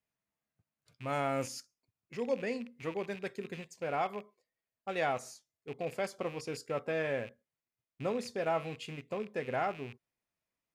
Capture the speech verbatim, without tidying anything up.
Mas jogou bem, jogou dentro daquilo que a gente esperava. Aliás, eu confesso pra vocês que eu até não esperava um time tão integrado.